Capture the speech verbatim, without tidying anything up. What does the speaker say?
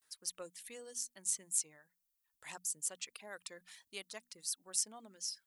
was both fearless and sincere. Perhaps in such a character, the adjectives were synonymous.